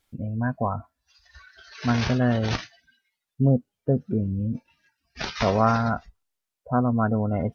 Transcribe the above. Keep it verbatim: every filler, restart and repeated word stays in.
เองมากกว่ามันก็เลยมืดตึ๊บอย่างนี้แต่ว่าถ้าเรามาดูใน